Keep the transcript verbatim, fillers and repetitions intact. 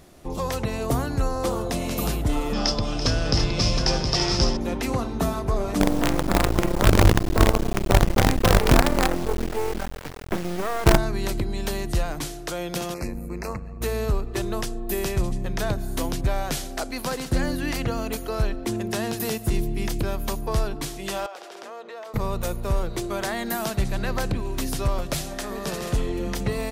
Oh, they want know me, they are wonder me, they wonder the wonder boy. Everybody we accumulate, yeah. Right now, if we know they oh, they know they oh, and that's on God. Happy for the times we don't recall, and times they thief Peter for Paul. Yeah, no they are fault at all, but right now they can never do research.